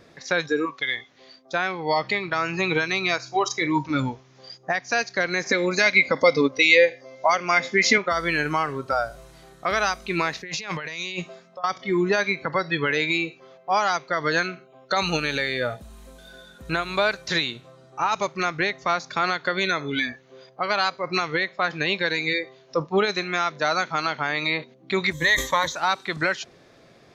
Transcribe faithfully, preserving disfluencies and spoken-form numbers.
Exercise ज़रूर करें, चाहे वो वॉकिंग, डांसिंग, रनिंग या स्पोर्ट्स के रूप में हो। एक्सरसाइज करने से ऊर्जा की खपत होती है और मांसपेशियों का भी निर्माण होता है। अगर आपकी मांसपेशियां बढ़ेंगी तो आपकी ऊर्जा की खपत भी बढ़ेगी और आपका वजन कम होने लगेगा। नंबर थ्री, आप अपना ब्रेकफास्ट खाना कभी ना भूलें। अगर आप अपना ब्रेकफास्ट नहीं करेंगे तो पूरे दिन में आप ज़्यादा खाना खाएंगे, क्योंकि ब्रेकफास्ट आपके ब्लड